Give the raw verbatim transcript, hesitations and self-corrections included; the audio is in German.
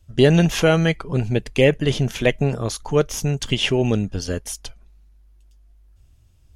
Birnenförmig und mit gelblichen Flecken aus kurzen Trichomen besetzt.